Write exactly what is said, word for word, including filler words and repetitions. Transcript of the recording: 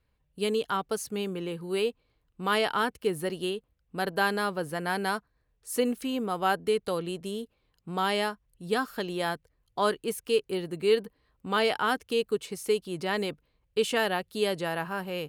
یعنی آپس میں ملے ہوئے مائعات کے ذریعے مردانہ و زنانہ صنفی مواد تولیدی مائع یا خلیات اور اس کے ارد گرد مائعات کے کچھ حصے کی جانب اشارہ کیا جا رہا ہے ۔